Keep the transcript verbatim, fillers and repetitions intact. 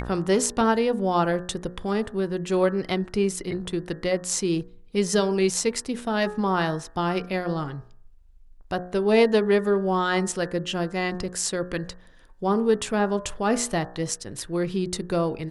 From this body of water to the point where the Jordan empties into the Dead Sea is only sixty-five miles by airline. But the way the river winds like a gigantic serpent, one would travel twice that distance were he to go in